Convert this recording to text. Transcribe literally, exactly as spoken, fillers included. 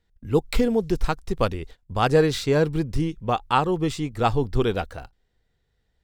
লক্ষ্যের মধ্যে থাকতে পারে বাজারে শেয়ার বৃদ্ধি বা আরও বেশি গ্রাহক ধরে রাখা।